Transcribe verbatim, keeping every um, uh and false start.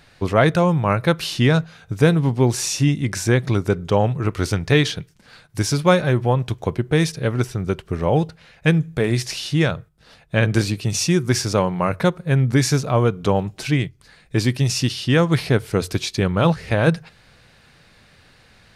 We'll write our markup here, then we will see exactly the D O M representation. This is why I want to copy-paste everything that we wrote and paste here. And as you can see, this is our markup and this is our D O M tree. As you can see here, we have first H T M L head,